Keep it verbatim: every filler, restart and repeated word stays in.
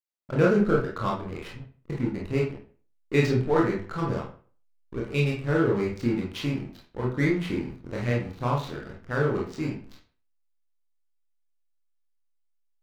Another perfect combination, if you can take it, is imported Kummel, with any caraway seeded cheese or cream cheese with a handy saucer of caraway seeds.